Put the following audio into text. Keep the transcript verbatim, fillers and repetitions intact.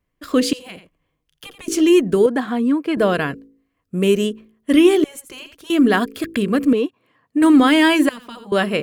خوشی ہے کہ پچھلی دو دہائیوں کے دوران میری ریئل اسٹیٹ کی املاک کی قیمت میں نمایاں اضافہ ہوا ہے۔